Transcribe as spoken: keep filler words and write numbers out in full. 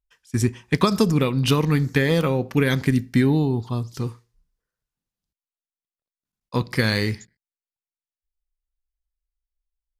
Sì, sì. E quanto dura? Un giorno intero oppure anche di più? Quanto? Ok.